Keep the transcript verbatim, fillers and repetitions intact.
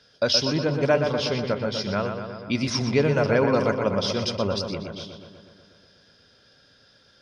Assoliren gran ressò internacional i difongueren arreu les reclamacions palestines.